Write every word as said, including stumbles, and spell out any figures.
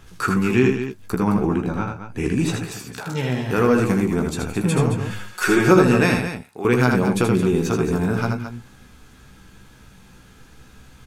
금리를 그동안 올리다가 내리기 시작했습니다. 예. 여러 가지 경기 부양착했죠. 음. 그래서 내년에 올해 한 영 점 일에서 내년에는 한